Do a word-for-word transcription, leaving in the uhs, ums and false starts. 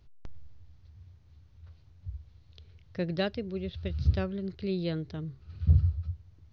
когда ты будешь представлен клиентам